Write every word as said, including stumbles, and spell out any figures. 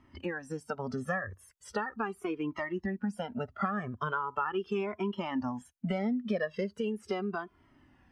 irresistible desserts. Start by saving thirty-three percent with Prime on all body care and candles. Then get a fifteen stem bun.